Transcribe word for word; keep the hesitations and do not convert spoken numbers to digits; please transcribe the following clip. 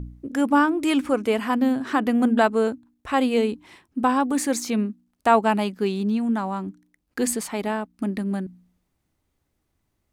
गोबां डिलफोर देरहानो हादोंमोनब्लाबो फारियै बा बोसोरसिम दावगानाय गैयैनि उनाव आं गोसो सायराब मोनदोंमोन।